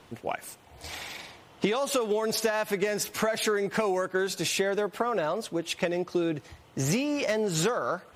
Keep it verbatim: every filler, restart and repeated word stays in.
wife. He also warned staff against pressuring coworkers to share their pronouns, which can include Z and Zer,